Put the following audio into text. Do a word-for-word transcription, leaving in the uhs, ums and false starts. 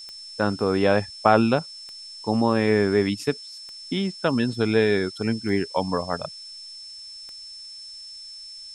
tanto día de espalda como de, de bíceps y también suele, suele incluir hombros, ¿verdad?